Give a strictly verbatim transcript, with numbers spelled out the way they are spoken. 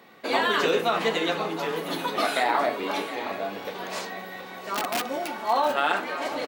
Không bị chửi phải không? Giới thiệu cho có bị chửi. Cái áo này bị chửi. Trời ơi, hả?